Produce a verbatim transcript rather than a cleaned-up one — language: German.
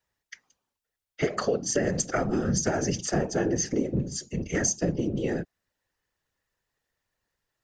Heckroth selbst aber sah sich Zeit seines Lebens in erster Linie